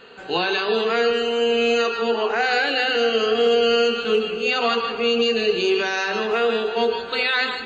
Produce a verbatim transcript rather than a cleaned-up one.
ولو أن قرآنا سيرت به الجبال أو قطعت